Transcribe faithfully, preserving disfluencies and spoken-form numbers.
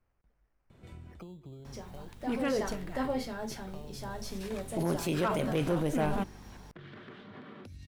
讲吧，待会想，待会想要请你，想要请你有再转。我姐就得背都背上。